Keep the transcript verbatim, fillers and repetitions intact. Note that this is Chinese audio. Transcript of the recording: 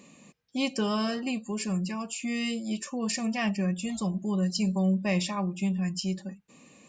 伊德利卜省郊区一处圣战者军总部的进攻被沙武军团击退。